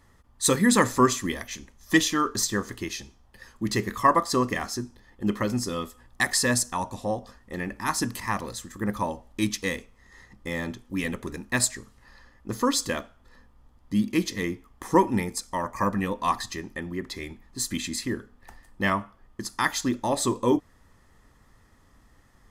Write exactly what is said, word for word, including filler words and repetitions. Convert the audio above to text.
So here's our first reaction, Fischer esterification. We take a carboxylic acid in the presence of excess alcohol and an acid catalyst, which we're going to call H A, and we end up with an ester. In the first step, the H A protonates our carbonyl oxygen and we obtain the species here. Now, it's actually also O.